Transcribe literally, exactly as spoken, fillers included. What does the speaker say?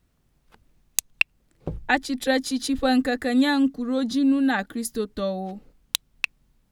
Atsitretsitsi ƒe ŋkeke nye ŋkuɖodzinu na kristotɔwo.